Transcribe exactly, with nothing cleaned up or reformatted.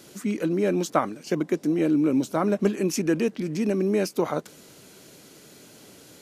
في المياه المستعملة، شبكات المياه المستعملة من الانسدادات اللي تجينا من مياه سطوحات.